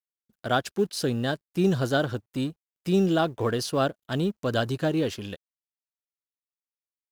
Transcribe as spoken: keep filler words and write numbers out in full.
राजपूत सैन्यांत तीन हजार हत्ती, तीन लाख घोडेस्वार आनी पदाधिकारी आशिल्ले.